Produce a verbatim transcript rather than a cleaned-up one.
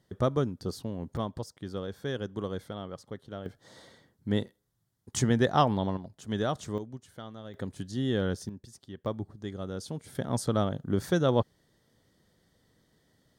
n'est pas bonne. De toute façon, peu importe ce qu'ils auraient fait, Red Bull aurait fait l'inverse, quoi qu'il arrive. Mais tu mets des hard normalement. Tu mets des hard, tu vas au bout, tu fais un arrêt. Comme tu dis, euh, c'est une piste qui n'a pas beaucoup de dégradation. Tu fais un seul arrêt. Le fait d'avoir